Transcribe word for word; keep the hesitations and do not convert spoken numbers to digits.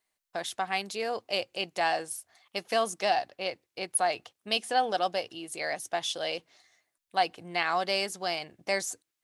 push behind you, it it does. It feels good. It it's like makes it a little bit easier, especially like nowadays when there's